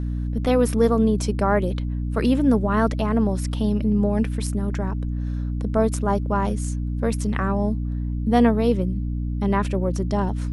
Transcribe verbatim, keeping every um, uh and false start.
But there was little need to guard it, for even the wild animals came and mourned for Snowdrop, the birds likewise, first an owl, then a raven, and afterwards a dove.